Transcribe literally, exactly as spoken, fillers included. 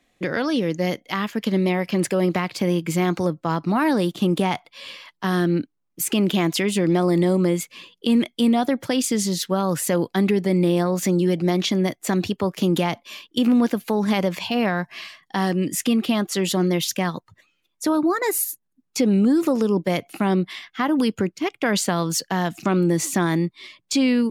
earlier that African Americans, going back to the example of Bob Marley, can get um, skin cancers or melanomas in, in other places as well. So under the nails, and you had mentioned that some people can get, even with a full head of hair, um, skin cancers on their scalp. So I want us to move a little bit from how do we protect ourselves uh, from the sun to